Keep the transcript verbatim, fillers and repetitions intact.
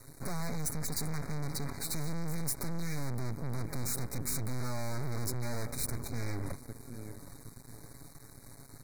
Да, jestem przeciwnikiem bardziej szczerze, więc to nie, bo, bo to już takie przybiera rozmiar jakiś taki